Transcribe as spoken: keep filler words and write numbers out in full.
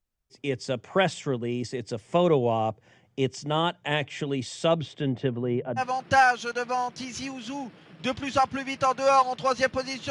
It's a press release, it's a photo op, it's not actually substantively a... Avantage devant Tizi Ouzou, de plus en plus vite en dehors en troisième position.